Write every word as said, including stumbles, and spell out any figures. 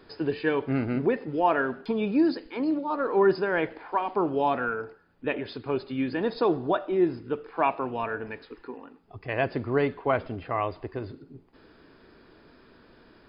of the show mm-hmm. with water. Can you use any water, or is there a proper water that you're supposed to use? And if so, what is the proper water to mix with coolant? Okay, that's a great question, Charles, because